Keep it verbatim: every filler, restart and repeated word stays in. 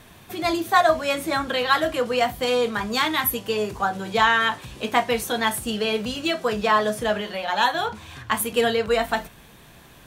Finalizar os voy a enseñar un regalo que voy a hacer mañana, así que cuando ya esta persona si ve el vídeo pues ya lo se lo habré regalado, así que no les voy a fastidiar.